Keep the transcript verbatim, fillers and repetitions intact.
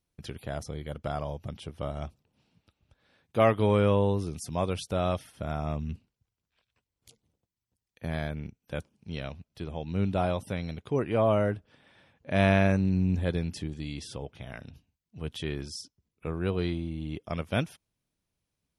Enter the castle. You got to battle a bunch of uh, gargoyles and some other stuff. Um, and that, you know, do the whole moon dial thing in the courtyard and head into the Soul Cairn, which is a really uneventful